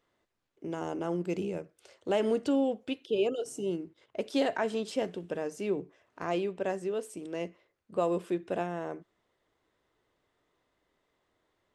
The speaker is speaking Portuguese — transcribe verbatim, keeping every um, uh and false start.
Na na Hungria. Lá é muito pequeno, assim. É que a a gente é do Brasil, aí o Brasil, assim, né? Igual eu fui pra.